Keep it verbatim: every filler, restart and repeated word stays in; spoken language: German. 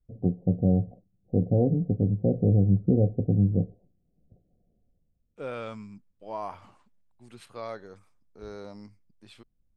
zweitausend, zweitausendzwei, zweitausendvier oder zweitausendsechs? Ähm, boah, gute Frage. Ähm, ich würde